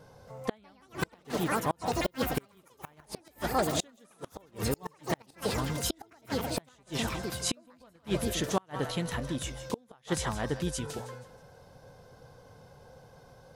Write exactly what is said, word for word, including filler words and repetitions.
丹阳弟子曹操给弟子拔牙，甚至死后也没忘记带领强逆。但实际上，清风观的弟子是抓来的天残地缺，功法是抢来的低级货。